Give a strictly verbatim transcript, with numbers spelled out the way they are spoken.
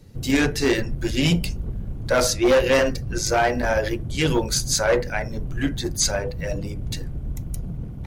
studierte in Brieg, das während seiner Regierungszeit eine Blütezeit erlebte.